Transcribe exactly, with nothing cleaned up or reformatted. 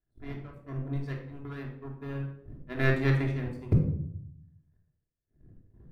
rate of companies acting to improve their energy efficiency.